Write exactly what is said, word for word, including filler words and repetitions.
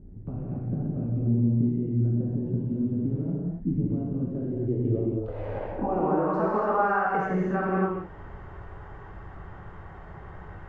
para captar, para que obviamente la clase de sonido no se pierda y se pueda aprovechar la iniciativa. Bueno, volvemos a Córdoba, este es el plano